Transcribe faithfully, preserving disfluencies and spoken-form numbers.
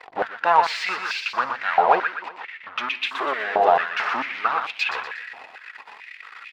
What thou seest when thou wakest, do it for thy true master.